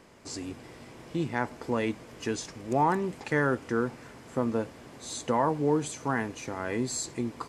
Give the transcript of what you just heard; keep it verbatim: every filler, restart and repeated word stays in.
He have played just one character from the Star Wars franchise, including